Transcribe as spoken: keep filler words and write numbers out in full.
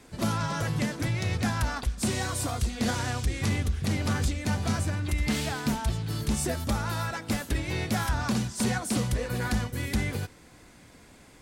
Para que briga, se a sozinha é um perigo, imagina com as amigas. Cê para que briga, se ela solteira já é um perigo.